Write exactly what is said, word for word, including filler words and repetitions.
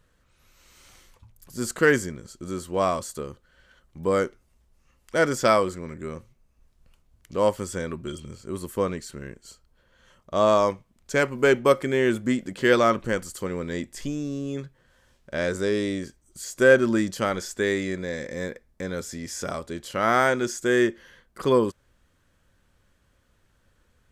It's just craziness. It's just wild stuff. But that is how it's going to go. The offense handled business. It was a fun experience. Uh, Tampa Bay Buccaneers beat the Carolina Panthers twenty-one to eighteen as they steadily trying to stay in that N F C South. They're trying to stay close.